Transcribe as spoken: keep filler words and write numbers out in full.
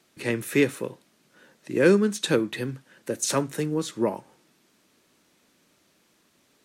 He became fearful. The omens told him that something was wrong.